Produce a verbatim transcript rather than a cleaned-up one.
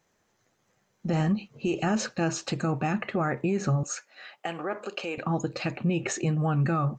Then, he asked us to go back to our easels and replicate all the techniques in one go.